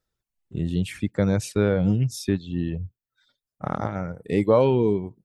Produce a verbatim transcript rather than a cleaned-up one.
E a gente fica nessa ânsia de. Ah, é igual.